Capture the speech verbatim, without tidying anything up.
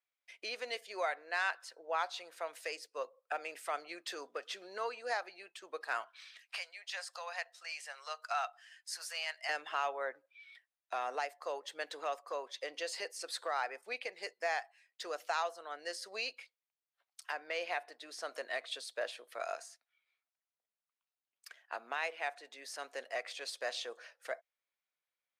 Even if you are not watching from Facebook, I mean from YouTube, but you know you have a YouTube account, can you just go ahead, please, and look up Suzanne M. Howard, uh, life coach, mental health coach, and just hit subscribe. If we can hit that to a thousand on this week, I may have to do something extra special for us. I might have to do something extra special for